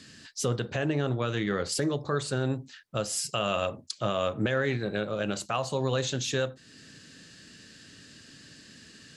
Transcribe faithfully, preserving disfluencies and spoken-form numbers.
So depending on whether you're a single person, a, uh, uh, married in a, in a spousal relationship,